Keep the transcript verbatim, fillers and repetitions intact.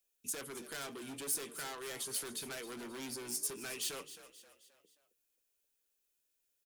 except for the crowd, but you just said crowd reactions for tonight were the reasons tonight's show.